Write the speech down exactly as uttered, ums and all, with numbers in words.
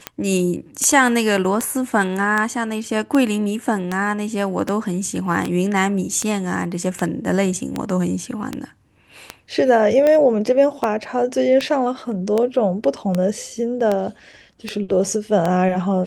你像那个螺蛳粉啊，像那些桂林米粉啊，那些我都很喜欢。云南米线啊，这些粉的类型我都很喜欢的。是的，因为我们这边华超最近上了很多种不同的新的，就是螺蛳粉啊，然后